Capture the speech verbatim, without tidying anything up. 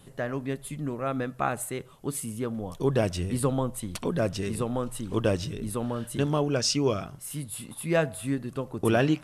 cette année, ou bien tu n'auras même pas assez au sixième mois. Ils ont menti. Ils ont menti. Ils ont menti. Si tu, tu as Dieu de ton côté,